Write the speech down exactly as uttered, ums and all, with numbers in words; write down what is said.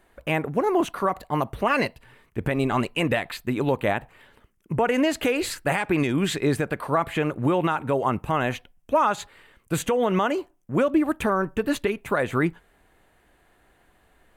and one of the most corrupt on the planet, depending on the index that you look at. But in this case, the happy news is that the corruption will not go unpunished. Plus, the stolen money will be returned to the state treasury.